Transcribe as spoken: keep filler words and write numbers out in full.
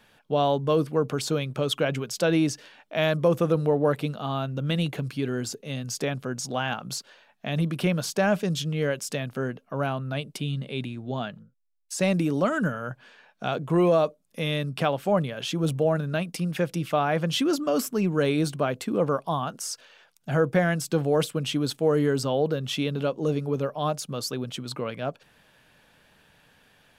while both were pursuing postgraduate studies, and both of them were working on the mini computers in Stanford's labs. And he became a staff engineer at Stanford around nineteen eighty-one. Sandy Lerner uh, grew up in California. She was born in nineteen fifty-five, and she was mostly raised by two of her aunts. Her parents divorced when she was four years old, and she ended up living with her aunts mostly when she was growing up.